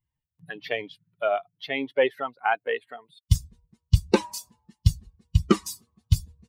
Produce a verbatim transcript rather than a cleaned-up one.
and change uh, change bass drums, add bass drums.